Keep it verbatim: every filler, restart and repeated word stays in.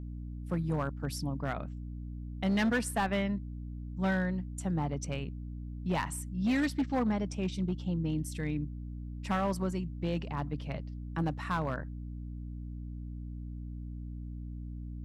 for your personal growth. And number seven, learn to meditate. Yes, years before meditation became mainstream, Charles was a big advocate on the power